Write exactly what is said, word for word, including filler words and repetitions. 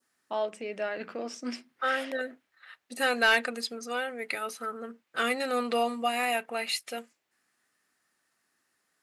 altı yedi aylık olsun. Aynen. Bir tane de arkadaşımız var, Müge Osan'la. Aynen, onun doğumu bayağı yaklaştı.